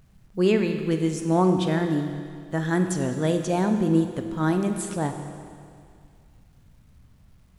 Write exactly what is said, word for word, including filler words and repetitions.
Wearied with his long journey, the hunter lay down beneath the pine and slept.